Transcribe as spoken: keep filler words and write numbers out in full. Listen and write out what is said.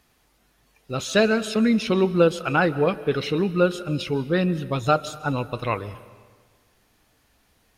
Les ceres són insolubles en aigua però solubles en solvents basats en el petroli.